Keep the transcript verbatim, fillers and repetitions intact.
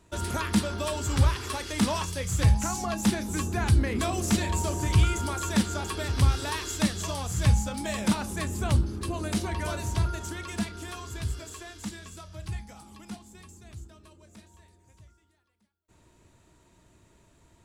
For those who act like they lost their sense. How much sense does that make? No sense. So to ease my sense, I spent my last cents on sense of men. I said some pulling trigger, but it's not the trigger that kills, it's the senses of a nigga with no sixth sense. Don't know what's that sense.